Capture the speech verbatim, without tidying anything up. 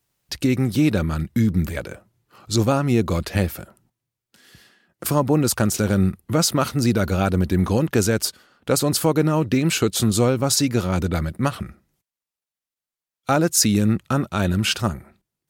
gegen jedermann üben werde. So wahr mir Gott helfe. Frau Bundeskanzlerin, was machen Sie da gerade mit dem Grundgesetz, das uns vor genau dem schützen soll, was Sie gerade damit machen? Alle ziehen an einem Strang.